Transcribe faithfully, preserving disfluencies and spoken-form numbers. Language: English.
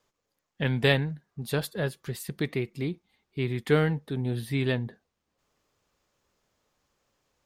And then, just as precipitately, he returned to New Zealand.